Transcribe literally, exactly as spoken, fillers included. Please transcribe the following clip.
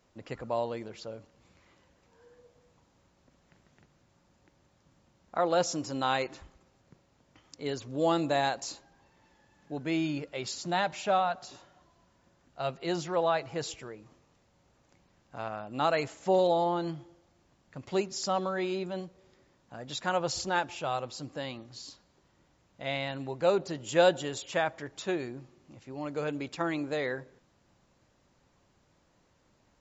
to kick a ball either. So, our lesson tonight is one that will be a snapshot of Israelite history. Uh, not a full-on, complete summary even, uh, just kind of a snapshot of some things. And we'll go to Judges chapter two, if you want to go ahead and be turning there.